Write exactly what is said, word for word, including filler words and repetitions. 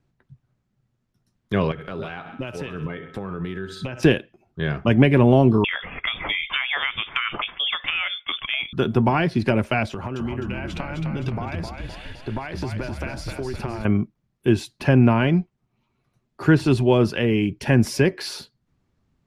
You know, like a lap. That's four hundred it. By four hundred meters. That's it. Yeah. Like make it a longer. The Tobias, he's got a faster one hundred meter dash time than Tobias. Tobias's best fastest forty time is ten nine. Chris's was a ten six.